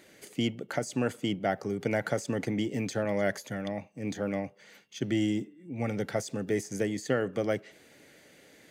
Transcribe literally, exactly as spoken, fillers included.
feed, customer feedback loop, and that customer can be internal or external. Internal should be one of the customer bases that you serve, but like